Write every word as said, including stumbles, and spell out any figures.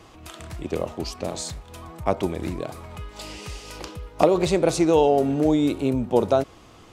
y te lo ajustas a tu medida. Algo que siempre ha sido muy importante